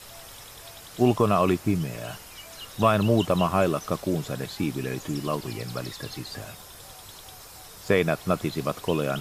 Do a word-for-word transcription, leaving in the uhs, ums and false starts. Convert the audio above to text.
Ulkona oli pimeää. Vain muutama hailakka kuunsäde siivilöityi lautojen välistä sisään. Seinät natisivat kolean